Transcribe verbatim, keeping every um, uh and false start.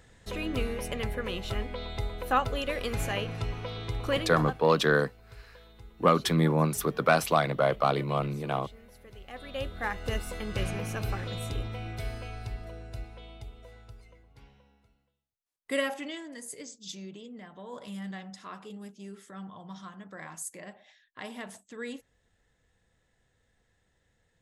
Industry news and information, thought leader insight, clinical... Dermot Bulger wrote to me once with the best line about Ballymun, you know. ...for the everyday practice and business of pharmacy. Good afternoon, this is Judy Neville, and I'm talking with you from Omaha, Nebraska. I have three